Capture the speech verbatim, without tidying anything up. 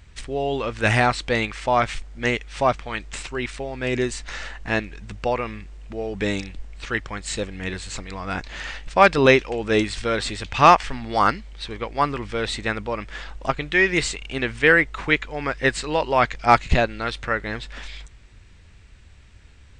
wall of the house being five point three four meters and the bottom wall being three point seven meters or something like that. If I delete all these vertices apart from one, so we've got one little vertice down the bottom, I can do this in a very quick, almost, it's a lot like ArchiCAD and those programs.